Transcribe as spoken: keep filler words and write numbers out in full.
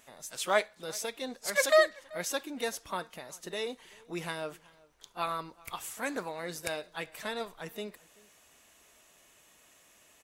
That's right. The second, our second, our second guest podcast today. We have um, a friend of ours that I kind of, I think.